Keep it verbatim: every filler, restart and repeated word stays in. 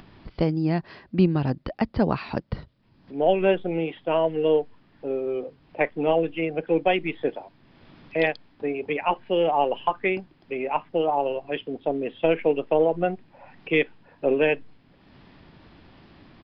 ثانية بمرض التوحد. ما لازم يستعملوا تكنولوجيا مثل بيبي سيتر، بيأثر على الحكي، بيأثر على ايش بنسميه social development، كيف الولد